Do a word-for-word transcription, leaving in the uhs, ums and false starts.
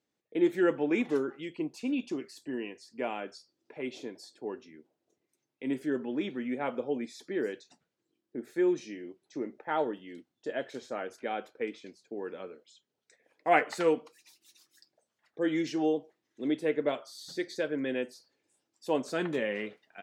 And if you're a believer, you continue to experience God's patience towards you. And if you're a believer, you have the Holy Spirit who fills you to empower you to exercise God's patience toward others. All right, so per usual, let me take about six, seven minutes. So on Sunday,